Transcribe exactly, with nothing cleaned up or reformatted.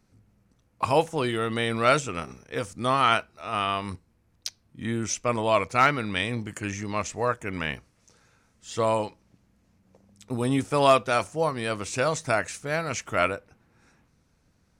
hopefully you're a Maine resident. If not, um, you spend a lot of time in Maine because you must work in Maine. So when you fill out that form, you have a sales tax fairness credit,